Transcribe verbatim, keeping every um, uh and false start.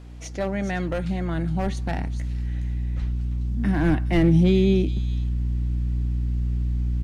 Still remember him on horseback. Uh, and he